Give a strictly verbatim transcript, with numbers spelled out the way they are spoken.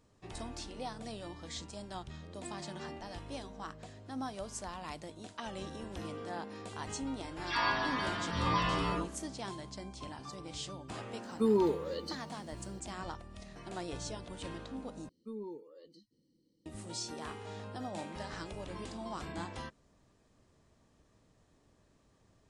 从体量、内容和时间呢都发生了很大的变化。那么由此而来的一二零一五年的啊，今年呢，一年只给我提供一次这样的真题了，所以呢使我们的备考难度大大的增加了。那么也希望同学们通过以 good 复习啊。那么我们的韩国的汇通网呢，